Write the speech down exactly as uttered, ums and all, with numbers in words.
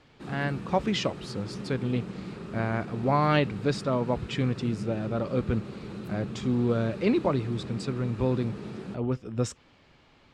and coffee shops. Uh, certainly uh, a wide vista of opportunities uh, that are open uh, to uh, anybody who's considering building uh, with this